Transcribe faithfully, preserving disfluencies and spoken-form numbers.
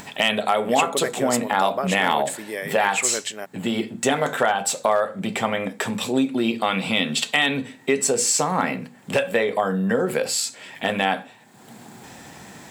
And I want to point out now that the Democrats are becoming completely unhinged. And it's a sign that they are nervous and that